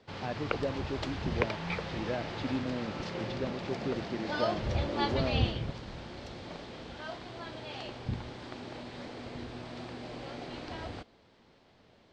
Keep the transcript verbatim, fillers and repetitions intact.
ate ekigambo ky'okuyitibwa era kirimu ekigambo ky'okwerekereza